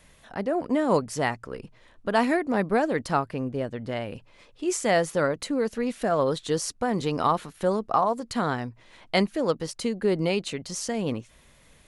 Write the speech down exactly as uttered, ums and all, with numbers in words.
I don't know exactly, but I heard my brother talking the other day. He says there are two or three fellows just sponging off of Philip all the time, and Philip is too good-natured to say anything.